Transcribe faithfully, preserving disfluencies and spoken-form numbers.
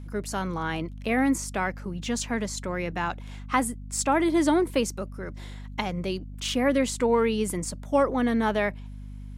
groups online. Aaron Stark, who we just heard a story about, has started his own Facebook group, and they share their stories and support one another.